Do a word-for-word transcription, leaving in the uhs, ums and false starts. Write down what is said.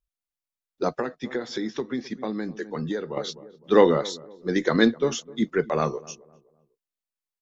La práctica se hizo principalmente con hierbas, drogas, medicamentos y preparados.